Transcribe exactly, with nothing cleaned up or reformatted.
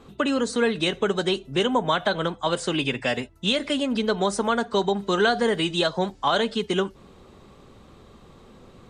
இப்படி ஒரு சூழல் ஏற்படுவதை விரும்ப மாட்டாங்கன்னு அவர் சொல்லியிருக்காரு. இயற்கையின் இந்த மோசமான கோபம் பொருளாதார ரீதியாகவும் ஆரோக்கியத்திலும்